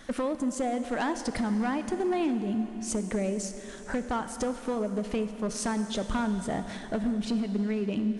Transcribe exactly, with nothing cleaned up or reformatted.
Fulton said for us to come right to the landing, said Grace, her thoughts still full of the faithful Sancho Panza, of whom she had been reading.